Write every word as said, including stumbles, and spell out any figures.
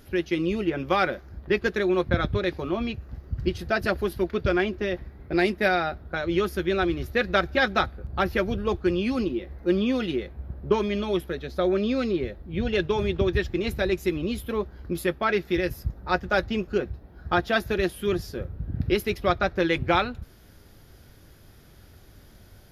optsprezece în iulie, în vară, de către un operator economic. Licitația a fost făcută înainte, înaintea ca eu să vin la minister, dar chiar dacă ar fi avut loc în iunie, în iulie două mii nouăsprezece sau în iunie, iulie două mii douăzeci, când este ales ministru, mi se pare firesc, atâta timp cât această resursă este exploatată legal,